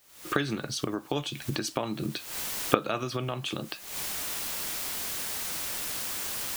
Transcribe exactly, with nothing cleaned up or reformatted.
Prisoners were reportedly despondent, but others were nonchalant.